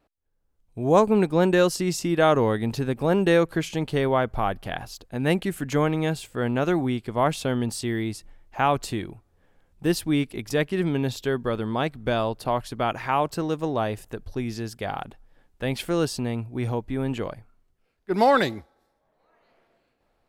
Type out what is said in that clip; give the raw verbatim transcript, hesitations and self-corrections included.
Welcome to Glendale C C dot org and to the Glendale Christian K Y podcast, and thank you for joining us for another week of our sermon series, How To. This week, Executive Minister Brother Mike Bell talks about how to live a life that pleases God. Thanks for listening. We hope you enjoy. Good morning.